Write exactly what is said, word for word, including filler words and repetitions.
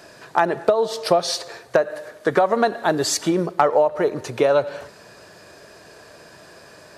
And it builds trust that the government and the scheme are operating together.